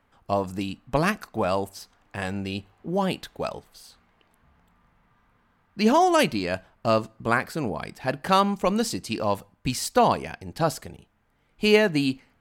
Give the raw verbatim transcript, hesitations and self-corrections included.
of the black Guelphs and the white Guelphs. The whole idea of blacks and whites had come from the city of Pistoia in Tuscany. Here the